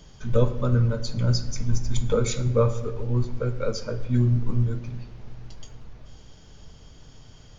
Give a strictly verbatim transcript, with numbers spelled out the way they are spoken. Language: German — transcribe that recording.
Eine Laufbahn im nationalsozialistischen Deutschland war für Rosberg als Halbjuden unmöglich.